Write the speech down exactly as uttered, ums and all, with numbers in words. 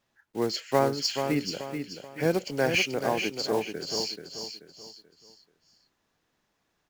was Franz Fiedler, head of the National Audit Office.